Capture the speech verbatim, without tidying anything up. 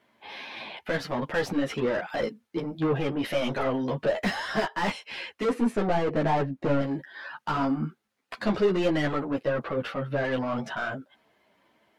First of all, the person that's here, I, and you'll hear me fangirl a little bit. I, this is somebody that I've been um, completely enamored with their approach for a very long time.